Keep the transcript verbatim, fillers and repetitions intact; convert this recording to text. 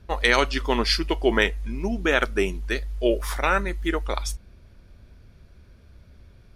È oggi conosciuto come nube ardente o frane piroclastiche.